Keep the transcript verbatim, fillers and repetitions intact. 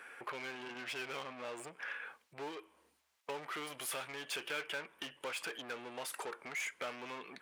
Bu konuyla ilgili bir şey demem lazım. Bu Tom Cruise bu sahneyi çekerken ilk başta inanılmaz korkmuş. Ben bunun